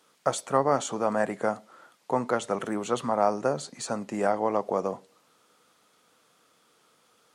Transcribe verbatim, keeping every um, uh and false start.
Es troba a Sud-amèrica: conques dels rius Esmeraldas i Santiago a l'Equador.